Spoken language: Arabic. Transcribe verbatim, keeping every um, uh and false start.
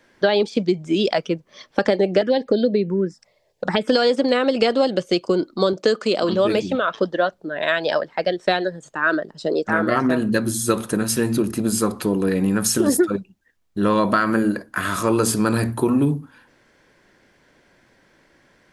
الموضوع يمشي بالدقيقة كده، فكان الجدول كله بيبوظ. فبحس اللي هو لازم نعمل جدول بس يكون منطقي او اللي هو ماشي منطقي. مع قدراتنا يعني، او الحاجة اللي فعلا هتتعمل عشان انا يتعمل فعلا. بعمل ده بالظبط، نفس اللي انت قلتيه بالظبط والله، يعني نفس الستايل. اللي هو بعمل هخلص المنهج كله